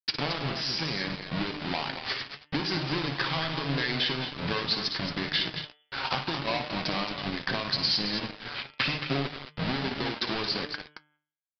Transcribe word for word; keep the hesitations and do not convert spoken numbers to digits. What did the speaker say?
Starting sin with life. This is really condemnation versus conviction. I think oftentimes when it comes to sin, people really go towards that